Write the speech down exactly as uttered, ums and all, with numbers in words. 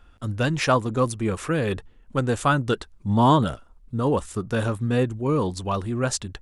And then shall the gods be afraid, when they find that MANA knoweth that they have made worlds while he rested,